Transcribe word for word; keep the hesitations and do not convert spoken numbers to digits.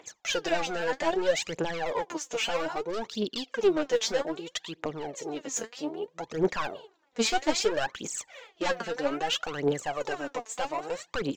Przydrożne latarnie oświetlają opustoszałe chodniki i klimatyczne uliczki pomiędzy niewysokimi budynkami. Wyświetla się napis, jak wygląda szkolenie zawodowe podstawowe w policji.